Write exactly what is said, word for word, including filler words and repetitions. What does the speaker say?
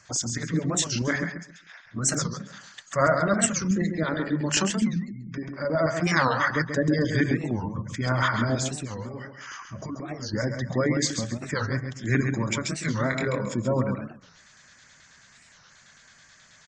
حساسيه في ماتش واحد مثلا. فانا مش بشوف يعني الماتشات دي بيبقى بقى فيها حاجات تانية غير الكوره، فيها حماس وفيها روح وكل عايز يأدي كويس، فبيبقى في حاجات غير الكوره. مش هتفرق معايا كده في ده ولا لا.